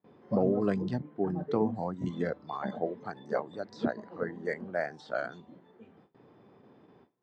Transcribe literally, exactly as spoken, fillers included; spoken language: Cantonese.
冇另一半都可以約埋好朋友一齊去影靚相